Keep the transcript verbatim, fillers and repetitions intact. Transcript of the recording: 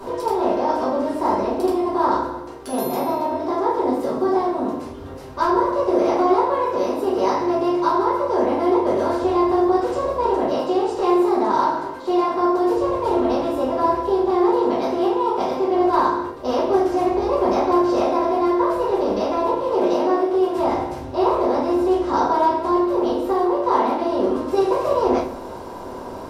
Caranya ඔබ සාදරයෙන් පිළිගන්නවා. මෙන්න දැනගන්න තවත් වෙනසක් ගොඩනගමු. අමාත්‍යතුමේ බලාපොරොත්තුවෙන් සිටියත් මෙතෙක් අමාත්‍යතුමන නොලබන ශ්‍රී ලංකා පොදු ජන පෙරමුණේ ජ්‍යෙෂ්ඨයන් සඳහා ශ්‍රී ලංකා පොදු ජන පෙරමුණේ විසින වාක්‍යයෙන් පැවරීමට තීරණය කර තිබෙනවා. ඒ පොදු ජන පෙරමුණ පක්ෂය දවදනාකා සිටීමේ වැඩ පිළිවෙලේ වගකීමය. ඒ අනුව දිස්ත්‍රික් හා පළාත් මට්ටමින් සංවිධානය වීම සිදු කිරීම